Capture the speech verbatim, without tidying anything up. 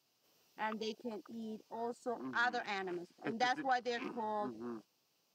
and they can eat also mm-hmm. other animals, and that's why they're called mm-hmm.